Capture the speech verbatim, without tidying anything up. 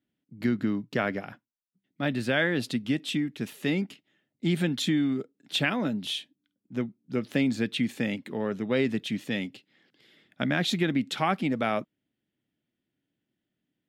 goo goo gaga. My desire is to get you to think, even to challenge the the things that you think or the way that you think. I'm actually going to be talking about